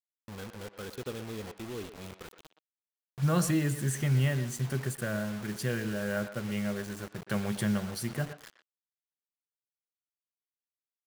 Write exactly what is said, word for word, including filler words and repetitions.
me, me pareció también muy emotivo y muy impresionante. No, sí, es, es genial. Siento que esta brecha de la edad también a veces afecta mucho en la música.